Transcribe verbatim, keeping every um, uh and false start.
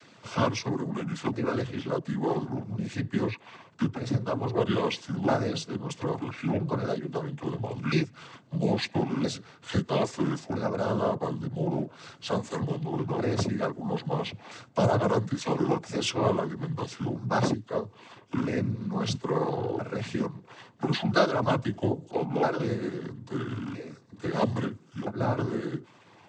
sobre una iniciativa legislativa de los municipios que presentamos varias ciudades de nuestra región con el Ayuntamiento de Madrid, Móstoles, Getafe, Fuenlabrada, Valdemoro, San Fernando de Henares y algunos más, para garantizar el acceso a la alimentación básica en nuestra región. Resulta dramático hablar de, de, de hambre y hablar de